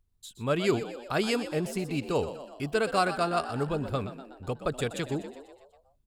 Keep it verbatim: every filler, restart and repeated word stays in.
మరియు ఐఎంఎన్సిటీ తో ఇతర కారకాల అనుబంధం గొప్ప చర్చకు